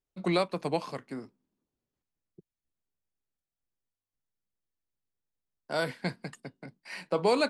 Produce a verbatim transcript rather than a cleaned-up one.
كلها بتتبخر كده. أيوة. طب بقول